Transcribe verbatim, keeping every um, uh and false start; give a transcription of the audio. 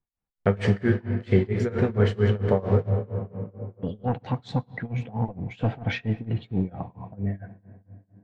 Abi çünkü çeyrek zaten başlı başına pahalı. Dolar taksak diyoruz da abi bu sefer şey değil ki bu ya. Hani